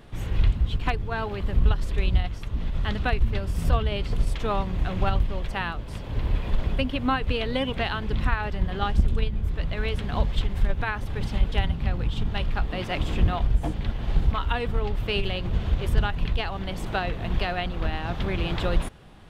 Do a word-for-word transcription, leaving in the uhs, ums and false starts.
She coped well with the blusteriness, and the boat feels solid, strong and well thought out. I think it might be a little bit underpowered in the lighter winds, but there is an option for a bowsprit and a Jenica which should make up those extra knots. My overall feeling is that I could get on this boat and go anywhere. I've really enjoyed it.